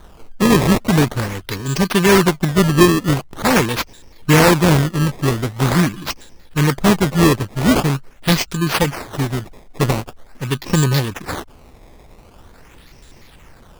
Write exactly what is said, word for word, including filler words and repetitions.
irresistible character in such a way that the good will is powerless, we are again in the field of disease, and the point of view of the physician has to be substituted for that of the criminologist.